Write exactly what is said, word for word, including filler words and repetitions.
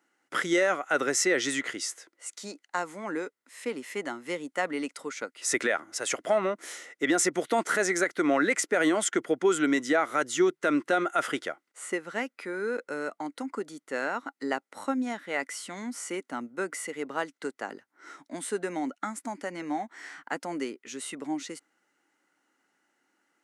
Prière adressée à Jésus-Christ. Ce qui, avouons-le, fait l'effet d'un véritable électrochoc. C'est clair, ça surprend, non? Eh bien, c'est pourtant très exactement l'expérience que propose le média Radio Tam Tam Africa. C'est vrai que, euh, en tant qu'auditeur, la première réaction, c'est un bug cérébral total. On se demande instantanément « Attendez, je suis branché